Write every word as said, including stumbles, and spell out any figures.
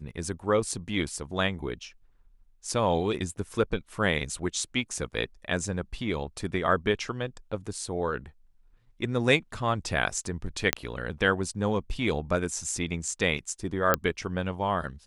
is a gross abuse of language. So is the flippant phrase which speaks of it as an appeal to the arbitrament of the sword. In the late contest in particular, there was no appeal by the seceding states to the arbitrament of arms.